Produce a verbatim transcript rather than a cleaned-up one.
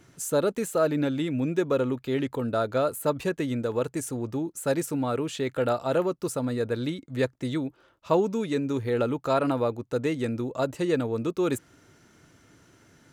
ಸರತಿ ಸಾಲಿನಲ್ಲಿ ಮುಂದೆ ಬರಲು ಕೇಳಿಕೊಂಡಾಗ ಸಭ್ಯತೆಯಿಂದ ವರ್ತಿಸುವುದು ಸರಿಸುಮಾರು ಶೇಕಡ ಅರವತ್ತು ಸಮಯದಲ್ಲಿ ವ್ಯಕ್ತಿಯು ಹೌದು ಎಂದು ಹೇಳಲು ಕಾರಣವಾಗುತ್ತದೆ ಎಂದು ಅಧ್ಯಯನವೊಂದು ತೋರಿಸಿದೆ.